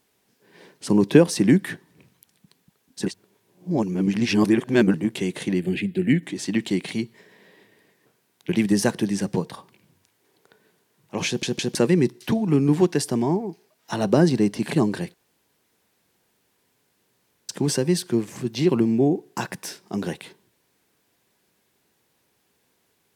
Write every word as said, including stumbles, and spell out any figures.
Son auteur, c'est Luc. C'est même Luc, même Luc qui a écrit l'évangile de Luc, et c'est lui qui a écrit le livre des Actes des Apôtres. Alors, je ne sais pas si vous savez, mais tout le Nouveau Testament, à la base, il a été écrit en grec. Est-ce que vous savez ce que veut dire le mot acte en grec ?